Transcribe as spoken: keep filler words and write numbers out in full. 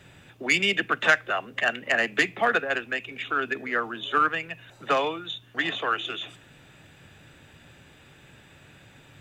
We need to protect them, and, and a big part of that is making sure that we are reserving those resources